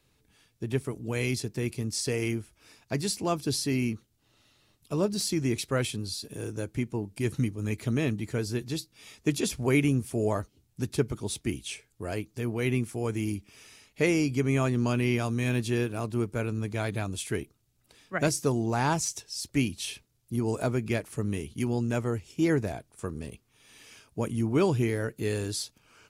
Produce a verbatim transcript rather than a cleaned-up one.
the different ways that they can save. I just love to see, I love to see the expressions uh, that people give me when they come in, because they're just, they're just waiting for the typical speech, right? They're waiting for the, hey, give me all your money, I'll manage it, I'll do it better than the guy down the street. Right. That's the last speech you will ever get from me. You will never hear that from me. What you will hear is,